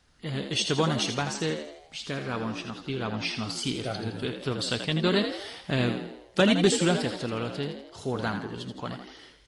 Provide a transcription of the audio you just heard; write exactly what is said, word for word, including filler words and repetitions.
اشتباه نشه، بحث بیشتر روانشناختی و روانشناسی تو اضطراب ساکن داره، ولی به صورت اختلالات خوردن بروز میکنه.